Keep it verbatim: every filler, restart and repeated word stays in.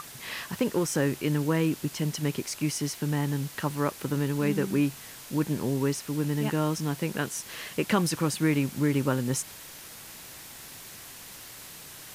I think also, in a way, we tend to make excuses for men and cover up for them in a way mm. that we wouldn't always for women and yep. girls. And I think that's it comes across really, really well in this